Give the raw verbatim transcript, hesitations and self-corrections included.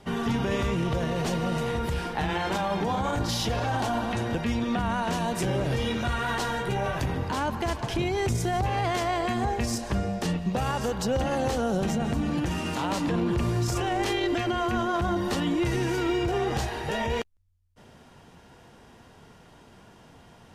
Baby, and I want you to be my girl. Be my girl. I've got kisses by the dozen. I've been saving up for you, baby.